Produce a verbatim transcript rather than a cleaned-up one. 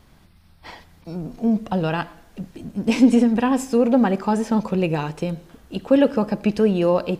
Un- allora, ti sembrerà assurdo, ma le cose sono collegate. E quello che ho capito io, e